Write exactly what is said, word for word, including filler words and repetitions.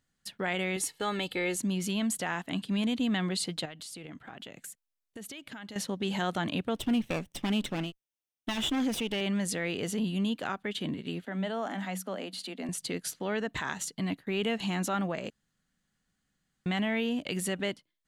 writers, filmmakers, museum staff, and community members to judge student projects. The state contest will be held on April twenty-fifth, twenty twenty. National History Day in Missouri is a unique opportunity for middle and high school age students to explore the past in a creative, hands-on way. Documentary, exhibit,